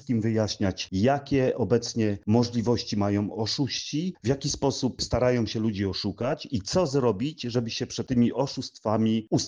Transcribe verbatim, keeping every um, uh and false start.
wszystkim wyjaśniać, jakie obecnie możliwości mają oszuści, w jaki sposób starają się ludzi oszukać i co zrobić, żeby się przed tymi oszustwami ustawić.